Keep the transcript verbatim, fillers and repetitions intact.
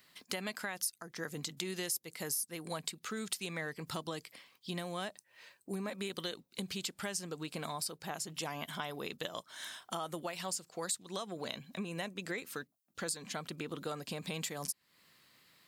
Democrats are driven to do this because they want to prove to the American public, you know what? We might be able to impeach a president, but we can also pass a giant highway bill. Uh, the White House, of course, would love a win. I mean, that'd be great for President Trump to be able to go on the campaign trail and